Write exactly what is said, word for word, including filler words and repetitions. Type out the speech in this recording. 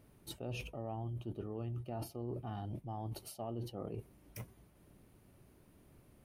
West around to the ruined castle and Mount Solitary.